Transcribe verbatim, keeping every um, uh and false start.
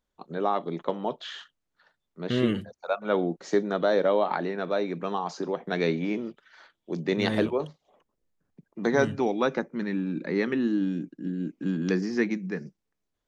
هنلعب الكام ماتش. ماشي، يا امم. سلام لو كسبنا بقى يروق علينا بقى، يجيب لنا عصير واحنا جايين والدنيا ايوه. حلوة. بجد امم. والله كانت من الأيام ال- ال- اللذيذة جدا.